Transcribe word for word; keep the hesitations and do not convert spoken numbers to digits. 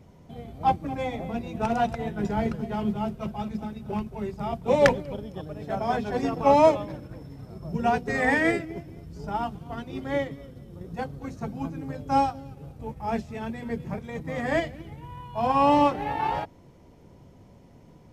अपने बनी गाला के नाजायज तजावुज़ात का पाकिस्तानी कौम को हिसाब दो। शहबाज शरीफ को बुलाते हैं साफ पानी में, जब कोई सबूत नहीं मिलता तो आशियाने में धर लेते हैं और